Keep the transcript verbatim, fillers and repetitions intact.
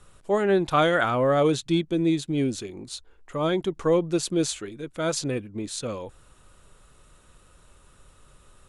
For an entire hour I was deep in these musings, trying to probe this mystery that fascinated me so.